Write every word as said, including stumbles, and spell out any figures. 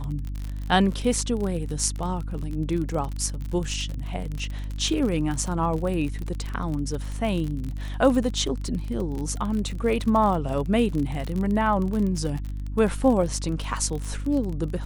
and kissed away the sparkling dewdrops of bush and hedge, cheering us on our way through the towns of Thane, over the Chiltern Hills, on to Great Marlow, Maidenhead, and renowned Windsor, where forest and castle thrilled the